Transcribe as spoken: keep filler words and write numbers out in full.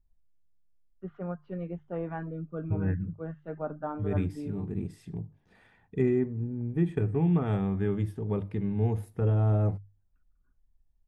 stesse emozioni che stai vivendo in quel momento Vero. in cui la stai guardando dal Verissimo, vivo. verissimo. E mh, invece a Roma avevo visto qualche mostra